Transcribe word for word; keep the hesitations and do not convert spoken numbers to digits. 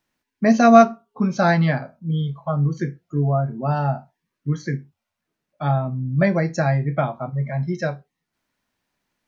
ไม่ทราบว่าคุณทรายเนี่ยมีความรู้สึกกลัวหรือว่ารู้สึกไม่ไว้ใจหรือเปล่าครับในการที่จะ